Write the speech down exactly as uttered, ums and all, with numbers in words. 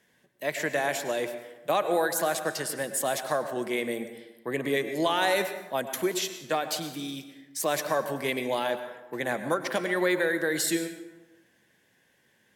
extra-life.org slash participant slash carpool gaming. We're going to be live on twitch.tv slash carpool gaming live. We're going to have merch coming your way very, very soon.